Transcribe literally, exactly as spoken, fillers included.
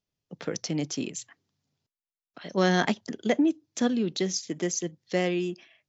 opportunities. Well, I, let me tell you just this a very